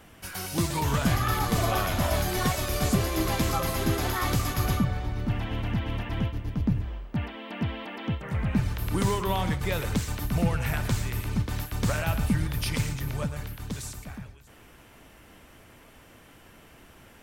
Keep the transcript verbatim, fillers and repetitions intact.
We'll go right. We rode along together more than half a day, right out through the changing weather.